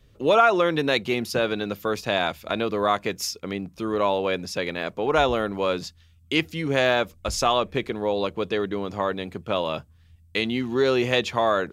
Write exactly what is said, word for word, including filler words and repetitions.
What I learned in that game seven in the first half, I know the Rockets, I mean, threw it all away in the second half, but what I learned was if you have a solid pick and roll like what they were doing with Harden and Capella, and you really hedge hard